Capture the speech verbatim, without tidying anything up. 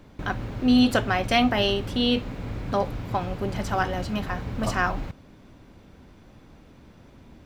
มีจดหมายแจ้งไปที่โต๊ะของคุณชัชวัฒน์แล้วใช่ไหมคะเมื่อเช้า